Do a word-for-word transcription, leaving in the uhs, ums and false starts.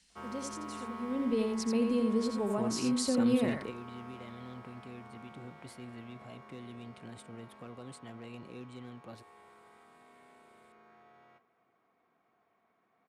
The distance from human beings made the invisible one seem so near. eight G B RAM and twenty-eight G B, two fifty-six G B, five twelve G B internal storage. Qualcomm Snapdragon eight Gen one processor.